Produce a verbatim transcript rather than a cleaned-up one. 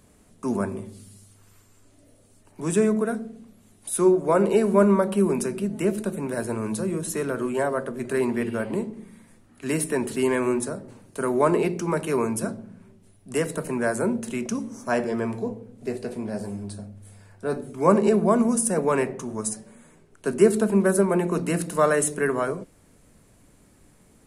To भन्ने बुझ्यो यो कुरा। सो वन ए वन मा के हुन्छ कि डेप्थ अफ इन्भेजन हुन्छ, यो सेलहरु यहाँबाट भित्र इन्भेड गर्ने लेस देन थ्री एमएम हुन्छ। तर वन ए टू मा के हुन्छ depth of invasion three two five MM को डेप्थ अफ इन्भेजन हुन्छ। र वन ए वन होस् चाहे वन ए टू होस्, त डेप्थ अफ इन्भेजन भनेको डेप्थ वाला स्प्रेड भयो।